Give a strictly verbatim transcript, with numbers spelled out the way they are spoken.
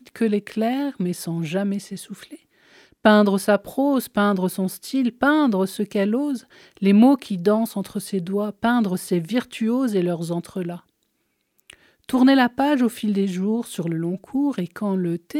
que l'éclair, mais sans jamais s'essouffler. Peindre sa prose, peindre son style, peindre ce qu'elle ose, les mots qui dansent entre ses doigts, peindre ses virtuoses et leurs entrelacs. Tourner la page au fil des jours sur le long cours, et quand le